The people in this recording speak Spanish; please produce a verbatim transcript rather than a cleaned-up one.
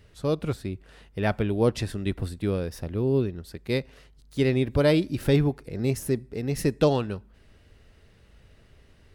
nosotros y el Apple Watch es un dispositivo de salud y no sé qué. Quieren ir por ahí y Facebook en ese, en ese tono.